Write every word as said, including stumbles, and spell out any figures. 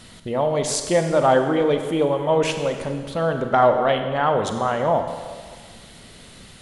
The only skin that I really feel emotionally concerned about right now is my own.